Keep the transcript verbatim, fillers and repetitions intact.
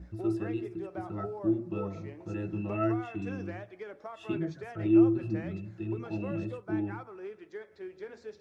socialistas, tipo, sei lá, Cuba, Coreia do Norte, China está saindo desse movimento, tendo como, né, tipo,